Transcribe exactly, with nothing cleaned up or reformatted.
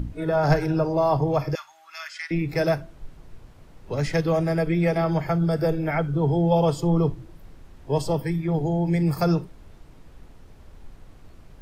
إله إلا الله وحده لا شريك له، وأشهد أن نبينا محمدًا عبده ورسوله وصفيه من خلقه